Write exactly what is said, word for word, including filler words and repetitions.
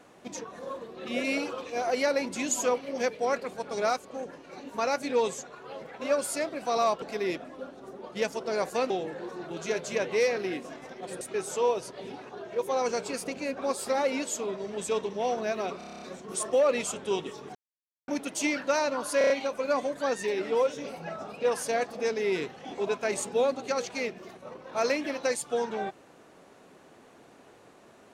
E, e além disso, é um repórter fotográfico maravilhoso. E eu sempre falava, porque ele ia fotografando o dia a dia dele, as pessoas, eu falava, Jotinha, você tem que mostrar isso no Museu do Mon, né, na, expor isso tudo. Muito tímido, ah, não sei, então eu falei, não, vamos fazer. E hoje deu certo dele poder estar expondo, que eu acho que, além dele estar expondo um